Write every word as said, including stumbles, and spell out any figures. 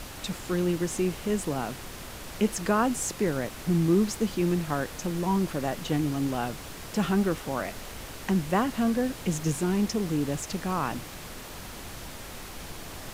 to freely receive His love. It's God's Spirit who moves the human heart to long for that genuine love, to hunger for it. And that hunger is designed to lead us to God.